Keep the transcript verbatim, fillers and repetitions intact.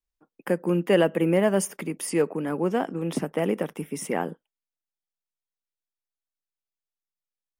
que conté la primera descripció coneguda d'un satèl·lit artificial.